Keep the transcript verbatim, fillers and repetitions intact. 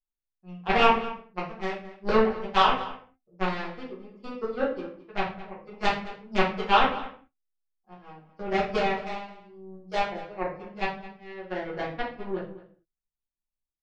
Ừm, ở đâu là có thể lưu lại trên đó và ví dụ như khi tôi giới thiệu về cái văn bản hộ kinh doanh tôi cũng nhấn trên đó đó. À, tôi đã ra ra, ưm, ra một cái hộ kinh doanh, ơ, về đoàn khách du lịch.